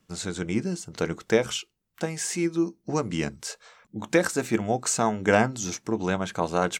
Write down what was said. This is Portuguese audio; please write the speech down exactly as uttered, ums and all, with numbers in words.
Nações Unidas, António Guterres, tem sido o ambiente. Guterres afirmou que são grandes os problemas causados